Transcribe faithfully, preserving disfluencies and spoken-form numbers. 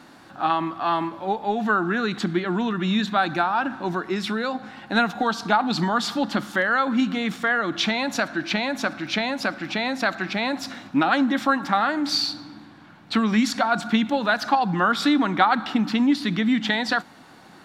um, um, over really to be a ruler to be used by God over Israel. And then, of course, God was merciful to Pharaoh. He gave Pharaoh chance after chance after chance after chance after chance, nine different times to release God's people. That's called mercy, when God continues to give you chance after